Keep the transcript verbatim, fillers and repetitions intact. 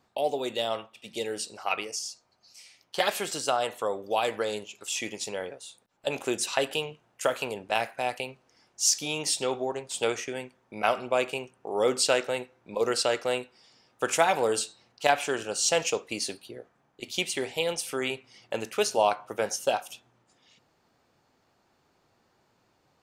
all the way down to beginners and hobbyists. Capture is designed for a wide range of shooting scenarios. That includes hiking, trekking and backpacking, skiing, snowboarding, snowshoeing, mountain biking, road cycling, motorcycling. For travelers, Capture is an essential piece of gear. It keeps your hands free, and the twist lock prevents theft.